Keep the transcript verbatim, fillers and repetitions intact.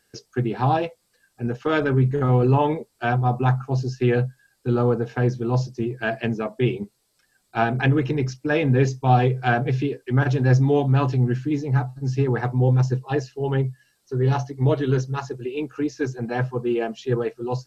is pretty high. And the further we go along um, our black crosses here, the lower the phase velocity uh, ends up being. Um, and we can explain this by, um, if you imagine there's more melting refreezing happens here, we have more massive ice forming. So the elastic modulus massively increases, and therefore the um, shear wave velocity